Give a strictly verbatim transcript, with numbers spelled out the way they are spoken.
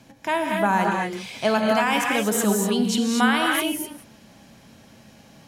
Carvalho. Ela traz para você, ouvinte, mais